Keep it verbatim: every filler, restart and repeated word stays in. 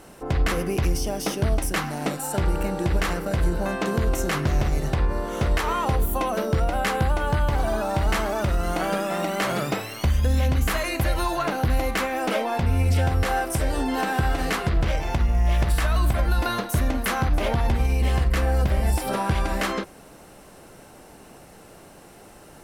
Baby, it's your show tonight, so we can do whatever you want to tonight. All for love. Let me say to the world, hey girl, oh, I need your love tonight. Show from the mountaintop, oh, I need a girl that's fine.